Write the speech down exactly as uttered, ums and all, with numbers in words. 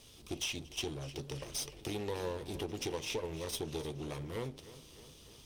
cât și celelalte terase. Prin introducerea și a unui astfel de regulament,